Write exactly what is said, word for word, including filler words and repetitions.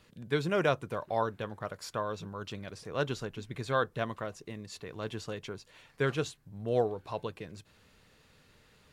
There's no doubt that there are Democratic stars emerging out of state legislatures because there are Democrats in state legislatures. They're just more Republicans.